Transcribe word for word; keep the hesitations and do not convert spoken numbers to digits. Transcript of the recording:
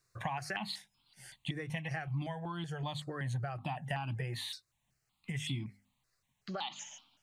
process? Do they tend to have more worries or less worries about that database issue? Less.